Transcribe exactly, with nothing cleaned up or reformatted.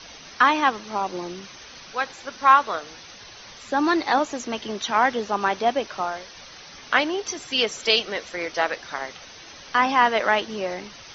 I have a problem. What's the problem? Someone else is making charges on my debit card. I need to see a statement for your debit card. I have it right here.